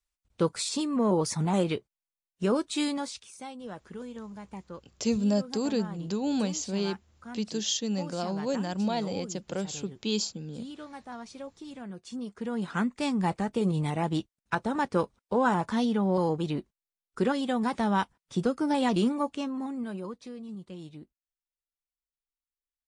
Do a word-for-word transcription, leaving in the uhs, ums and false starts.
独身毛を備える。幼虫の色彩には黒色型と。Ты в натуре думай своей петушиной головой нормально, я тебя прошу, песню мне. 黄色型は白黄色の地に黒い斑点が縦に並び、頭と尾は赤色を帯びる。黒色型は、キドクガやリンゴケンモンの幼虫に似ている。